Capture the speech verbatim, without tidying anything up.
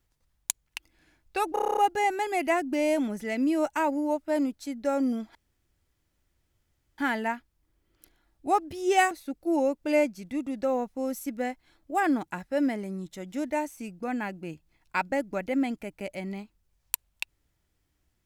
Togbɔ be memiɖagbe moslemiwo awu woƒe ŋutidɔnu hã la, wobia sukuwo kple dziɖuɖudɔwɔƒewo si be woanɔ aƒe me le nyitsɔdzoɖa si gbɔna gbe abe gbɔɖemeŋkeke ene.